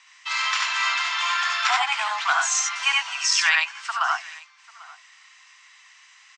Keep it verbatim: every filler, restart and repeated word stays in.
Medical Plus, give you strength for life.